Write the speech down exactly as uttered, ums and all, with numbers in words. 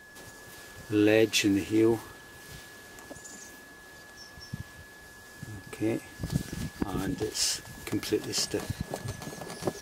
ledge in the hill. Okay, and it's completely stiff.